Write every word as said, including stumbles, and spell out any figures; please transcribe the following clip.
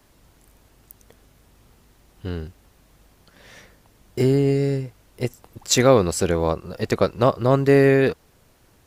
うん。えー、え、違うのそれは。え、てか、な、なんで、